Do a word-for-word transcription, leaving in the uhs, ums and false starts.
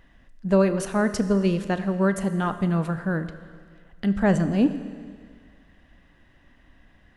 though it was hard to believe that her words had not been overheard. And presently,